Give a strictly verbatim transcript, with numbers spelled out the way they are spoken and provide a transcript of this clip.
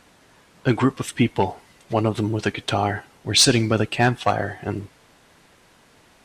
A group of people, one of them with a guitar, were sitting by the campfire and